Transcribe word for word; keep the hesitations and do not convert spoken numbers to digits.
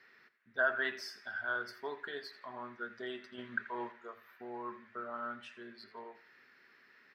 Davids has focused on the dating of the four branches of